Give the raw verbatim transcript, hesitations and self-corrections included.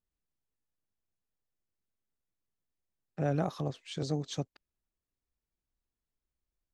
آه لا خلاص مش هزود شطة.